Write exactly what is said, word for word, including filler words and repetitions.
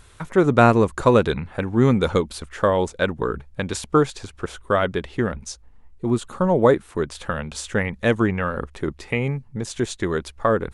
After the Battle of Culloden had ruined the hopes of Charles Edward and dispersed his proscribed adherents, it was Colonel Whitefoot's turn to strain every nerve to obtain Mister Stuart's pardon.